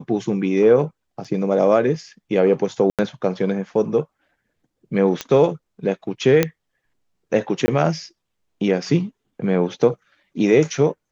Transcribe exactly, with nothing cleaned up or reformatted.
puso un video haciendo malabares y había puesto una de sus canciones de fondo. Me gustó, la escuché, la escuché más y así me gustó. Y de hecho,